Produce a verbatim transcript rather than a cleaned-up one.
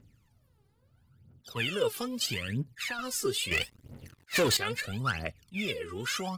回乐坊前沙似雪，受降城外月如霜。